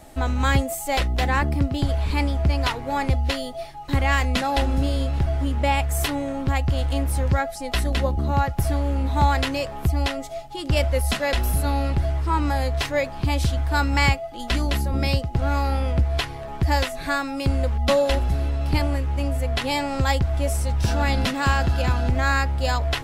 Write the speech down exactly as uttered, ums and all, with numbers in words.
My mindset that I can be anything I wanna be, but I know me. We back soon like an interruption to a cartoon. Hard Nicktoons, he get the script soon. I'm a trick and she come after you, so make room, cause I'm in the booth, killing things again like it's a trend. Knockout, knockout.